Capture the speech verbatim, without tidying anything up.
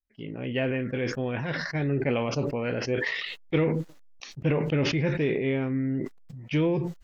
aquí, ¿no? Y ya dentro es como de, jaja, nunca lo vas a poder hacer. Pero, pero, pero fíjate, eh, um, yo